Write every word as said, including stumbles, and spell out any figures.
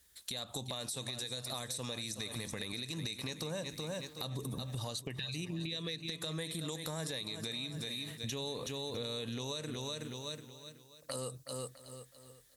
कि आपको पाँच सौ की जगह आठ सौ मरीज देखने पड़ेंगे, लेकिन देखने तो है तो है अब अब हॉस्पिटल ही इंडिया में इतने कम है कि लोग कहाँ जाएंगे? गरीब गरीब जो जो लोअर लोअर लोअर